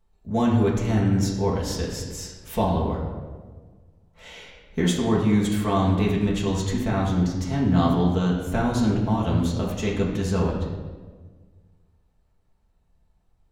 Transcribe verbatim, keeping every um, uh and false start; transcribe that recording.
one who attends or assists, follower. Here's the word used from David Mitchell's two thousand ten novel, The Thousand Autumns of Jacob de Zoet.